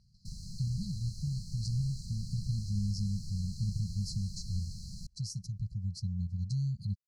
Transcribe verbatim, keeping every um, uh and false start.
Just the typical routine I'm able to do, and